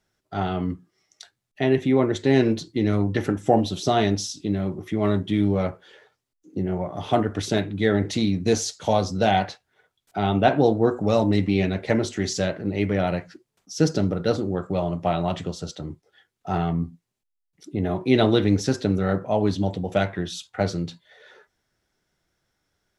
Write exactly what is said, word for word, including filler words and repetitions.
Um, and if you understand, you know, different forms of science, you know, if you want to do, uh, you know, a hundred percent guarantee this caused that, um, that will work well maybe in a chemistry set, an abiotic system, but it doesn't work well in a biological system. Um, you know, in a living system, there are always multiple factors present.